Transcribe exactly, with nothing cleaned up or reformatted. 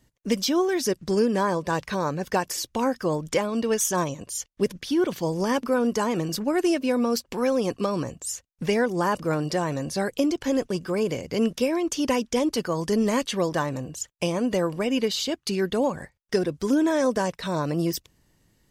The jewelers at Blue Nile dot com have got sparkle down to a science with beautiful lab-grown diamonds worthy of your most brilliant moments. Their lab-grown diamonds are independently graded and guaranteed identical to natural diamonds, and they're ready to ship to your door. Go to Blue Nile dot com and use